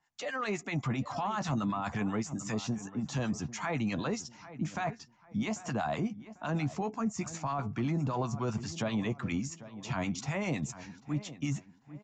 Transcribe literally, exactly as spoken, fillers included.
Generally, it's been pretty quiet on the market in recent sessions in terms of trading, at least. In fact, yesterday, only four point six five billion dollars worth of Australian equities changed hands, which is